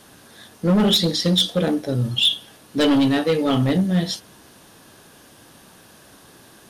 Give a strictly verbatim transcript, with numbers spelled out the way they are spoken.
número cinc-cents quaranta-dos, denominada igualment Maestrat.